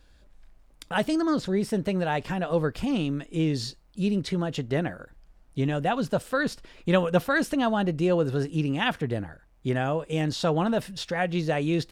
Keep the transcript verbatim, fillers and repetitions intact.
I think the most recent thing that I kind of overcame is eating too much at dinner. You know, that was the first, you know, the first thing I wanted to deal with was eating after dinner, you know? And so one of the strategies I used